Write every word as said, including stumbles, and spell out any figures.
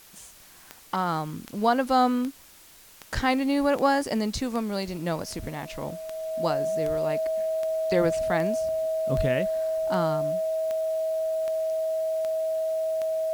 Um, one of them kind of knew what it was, and then two of them really didn't know what supernatural was. They were like, they were with friends. Okay. Um,